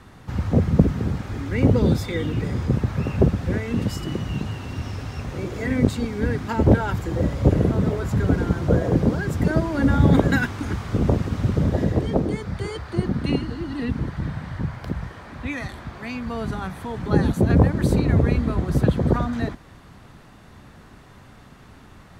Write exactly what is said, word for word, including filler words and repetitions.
Rainbows here today. Very interesting. The energy really popped off today. I don't know what's going on, but what's going on? Look at that. Rainbows on full blast. I've never seen a rainbow with such prominent